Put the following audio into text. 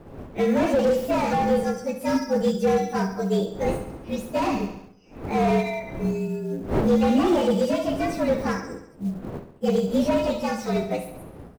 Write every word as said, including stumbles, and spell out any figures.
Euh, moi, j'ai réussi à avoir des entretiens pour des jobs, enfin pour des postes plus stables. Euh, mais maintenant, il y avait déjà quelqu'un sur le parcours. Il y avait déjà quelqu'un sur le poste.